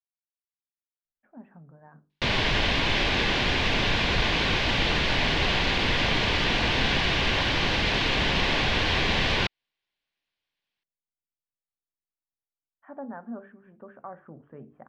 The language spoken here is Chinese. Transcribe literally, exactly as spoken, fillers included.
出来唱歌的、啊。她的男朋友是不是都是二十五岁以下？